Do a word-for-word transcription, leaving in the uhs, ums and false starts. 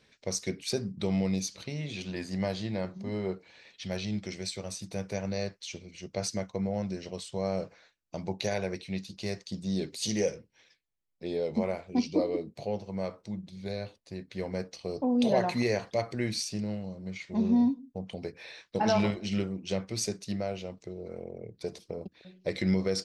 Parce que tu sais, dans mon esprit, je les imagine un Mhm. peu. J'imagine que je vais sur un site internet, je, je passe ma commande et je reçois un bocal avec une étiquette qui dit euh, Psyllium. Et euh, voilà, je dois euh, prendre ma poudre verte et puis en mettre euh, Oui, trois alors. cuillères, pas plus, sinon euh, mes cheveux Mhm. vont tomber. Donc je le, Alors, je le, j'ai un peu cette image, un peu euh, peut-être euh, avec une mauvaise